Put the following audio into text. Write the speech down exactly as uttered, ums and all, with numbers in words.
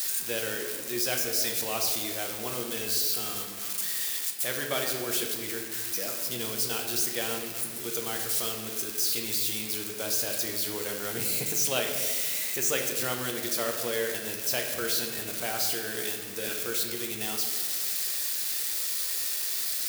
that are exactly the same philosophy you have, and one of them is um, everybody's a worship leader. Yeah. You know, it's not just the guy with the microphone with the skinniest jeans or the best tattoos or whatever. I mean, it's like it's like the drummer and the guitar player and the tech person and the pastor and the person giving announcements.